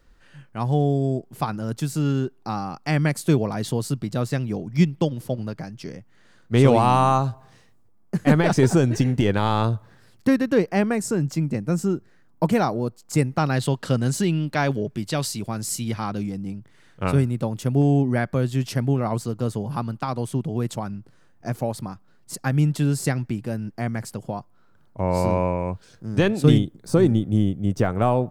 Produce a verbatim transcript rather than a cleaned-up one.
然后反而就是啊、呃、，Air Max 对我来说是比较像有运动风的感觉。没有啊 ，Air Max 也是很经典啊。对对对 ，Air Max 是很经典，但是 OK 啦，我简单来说，可能是应该我比较喜欢嘻哈的原因，啊、所以你懂，全部 rapper 就全部饶舌歌手，他们大多数都会穿 Air Force 嘛。I mean 就是相比跟 Air Max 的话。哦，嗯， then 你所以你你你讲到